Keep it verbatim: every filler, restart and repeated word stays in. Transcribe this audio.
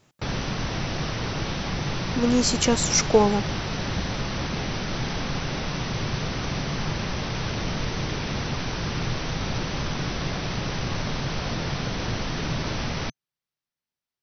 Мне сейчас в школу.